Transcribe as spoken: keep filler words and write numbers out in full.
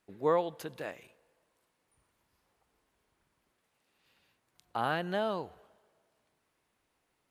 The world today. I know